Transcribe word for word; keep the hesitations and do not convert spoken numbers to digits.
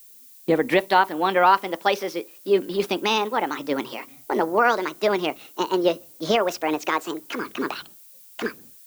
You ever drift off and wander off into places that you, you think, man, what am I doing here? What in the world am I doing here? And, and you, you hear a whisper and it's God saying, come on, come on back. Come on.